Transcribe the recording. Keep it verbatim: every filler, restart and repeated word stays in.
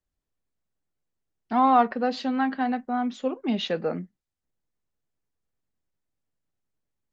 Aa, arkadaşlarından kaynaklanan bir sorun mu yaşadın?